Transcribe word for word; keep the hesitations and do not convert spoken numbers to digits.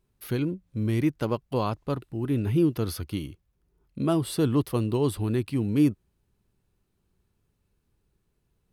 Film میری توقعات پر پوری نہیں اتر سکی۔ میں اس سے لطف اندوز ہونے کی امید